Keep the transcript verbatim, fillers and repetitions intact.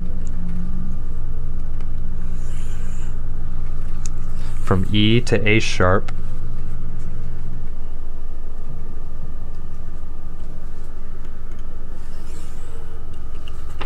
From E to A sharp.